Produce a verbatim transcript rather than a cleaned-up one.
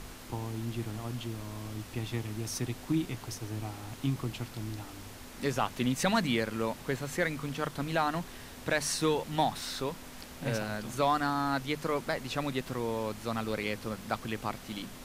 poi in giro oggi ho il piacere di essere qui e questa sera in concerto a Milano. Esatto, iniziamo a dirlo, questa sera in concerto a Milano presso Mosso, esatto. eh, zona dietro, beh diciamo dietro zona Loreto, da quelle parti lì.